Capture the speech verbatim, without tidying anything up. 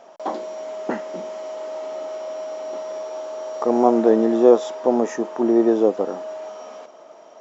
Команда нельзя с помощью пульверизатора.